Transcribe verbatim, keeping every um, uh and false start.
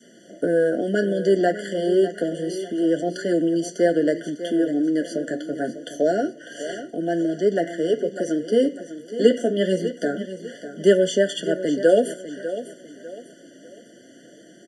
Euh, on m'a demandé de la créer quand je suis rentrée au ministère de la Culture en mille neuf cent quatre-vingt-trois. On m'a demandé de la créer pour présenter les premiers résultats des recherches sur appel d'offres